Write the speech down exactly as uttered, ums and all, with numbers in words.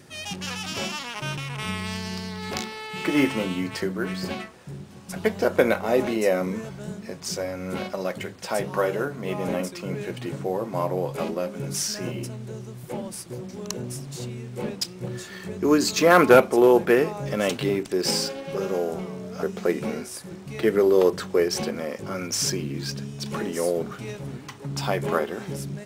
Good evening, YouTubers. I picked up an I B M. It's an electric typewriter made in nineteen fifty-four, model eleven C. It was jammed up a little bit, and I gave this little plate and gave it a little twist, and it unseized. It's a pretty old typewriter.